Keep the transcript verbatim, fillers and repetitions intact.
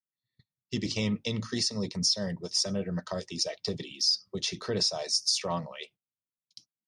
He became increasingly concerned with Senator McCarthy's activities, which he criticized strongly.